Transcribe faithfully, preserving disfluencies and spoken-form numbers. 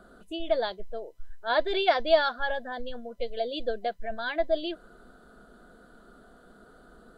ಇಡಲಾಗಿತ್ತು. ಆದರೆ ಅದೇ ಆಹಾರ ಧಾನ್ಯ ಮೂಟೆಗಳಲ್ಲಿ ದೊಡ್ಡ ಪ್ರಮಾಣದಲ್ಲಿ